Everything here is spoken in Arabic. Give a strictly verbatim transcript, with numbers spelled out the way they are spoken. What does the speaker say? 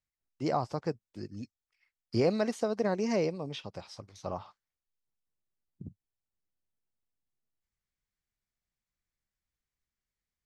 دي اعتقد يا اما لسه بدري عليها يا اما مش هتحصل بصراحة.